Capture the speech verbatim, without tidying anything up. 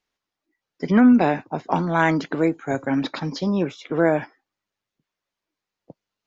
The number of online degree programs continues to grow.